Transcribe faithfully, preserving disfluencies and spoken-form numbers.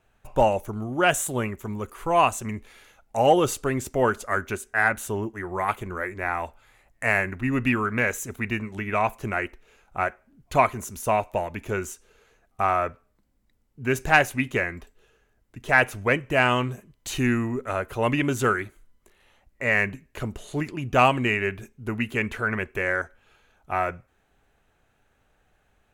ball, from wrestling, from lacrosse. I mean, all the spring sports are just absolutely rocking right now. And we would be remiss if we didn't lead off tonight uh, talking some softball, because uh, this past weekend, the Cats went down to uh, Columbia, Missouri, and completely dominated the weekend tournament there. Uh,